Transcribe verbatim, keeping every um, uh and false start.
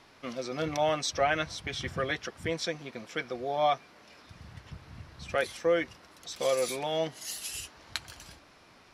There's an inline strainer, especially for electric fencing. You can thread the wire straight through, slide it along,